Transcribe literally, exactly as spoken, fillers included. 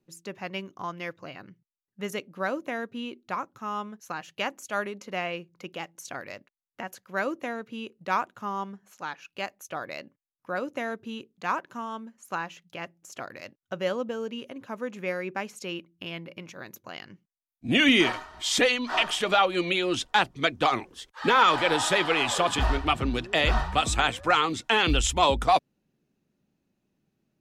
depending on their plan. Visit growtherapy.com slash get started today to get started. That's growtherapy.com slash get started. growtherapy.com slash get started. Availability and coverage vary by state and insurance plan. New Year, same extra value meals at McDonald's. Now get a savory sausage McMuffin with egg, plus hash browns and a small cup.